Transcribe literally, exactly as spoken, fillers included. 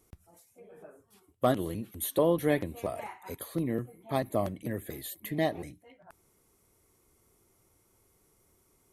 Finally, install Dragonfly, a cleaner Python interface to NatWing.